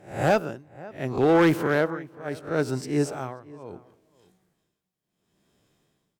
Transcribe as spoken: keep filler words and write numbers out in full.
heaven and glory forever in Christ's presence is our hope.